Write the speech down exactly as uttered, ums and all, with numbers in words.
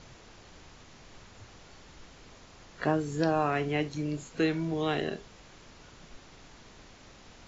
Казань, одиннадцатое мая.